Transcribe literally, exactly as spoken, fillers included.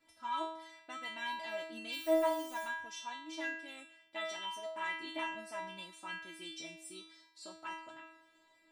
کام و به من ایمیل بزنید و من خوشحال میشم که در جلسات بعدی در اون زمینه فانتزی جنسی صحبت کنم.